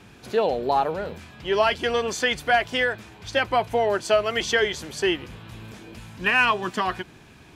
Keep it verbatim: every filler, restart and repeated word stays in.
Still a lot of room. You like your little seats back here? Step up forward, son. Let me show you some seating. Now we're talking.